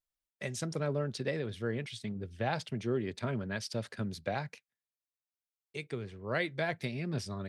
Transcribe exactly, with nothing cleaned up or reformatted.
And something I learned today that was very interesting, the vast majority of time when that stuff comes back, it goes right back to Amazon